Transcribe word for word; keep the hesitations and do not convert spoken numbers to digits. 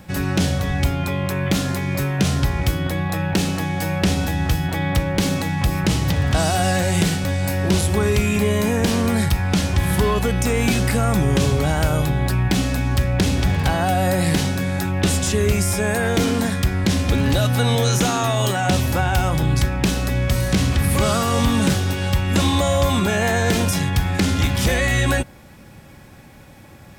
Day you come around, I was chasing, but nothing was all I found. From the moment you came and